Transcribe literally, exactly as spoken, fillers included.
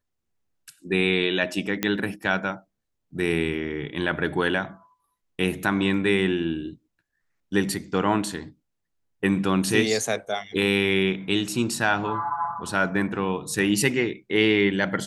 de la chica que él rescata de, en la precuela es también del, del sector once. Sí, Entonces, exactamente. eh, el Sin Sajo, o sea, dentro, se dice que eh, la persona